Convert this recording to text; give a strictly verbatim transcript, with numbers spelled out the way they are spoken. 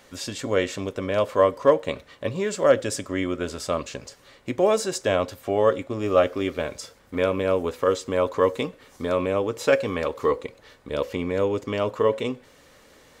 the situation with the male frog croaking, and here's where I disagree with his assumptions. He boils this down to four equally likely events. Male-male with first male croaking, male-male with second male croaking, male-female with male croaking,